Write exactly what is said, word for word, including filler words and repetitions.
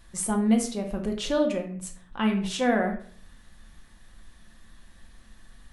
Some mischief of the children's, I'm sure.